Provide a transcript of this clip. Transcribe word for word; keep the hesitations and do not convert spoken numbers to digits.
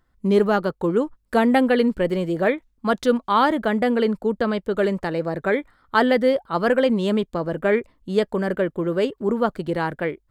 நிர்வாகக் குழு, கண்டங்களின் பிரதிநிதிகள் மற்றும் ஆறு கண்டங்களின் கூட்டமைப்புகளின் தலைவர்கள் அல்லது அவர்களை நியமிப்பவர்கள் இயக்குநர்கள் குழுவை உருவாக்குகிறார்கள்.